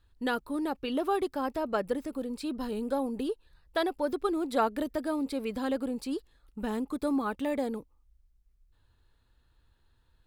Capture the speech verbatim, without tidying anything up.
నాకు నా పిల్లవాడి ఖాతా భద్రత గురించి భయంగా ఉండి, తన పొదుపును జాగ్రత్తగా ఉంచే విధాల గురించి బ్యాంకుతో మాట్లాడాను.